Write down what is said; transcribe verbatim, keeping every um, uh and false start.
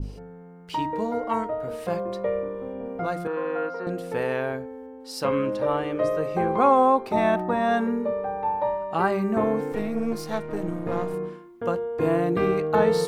People aren't perfect, life isn't fair. Sometimes the hero can't win. I know things have been rough, but Benny, I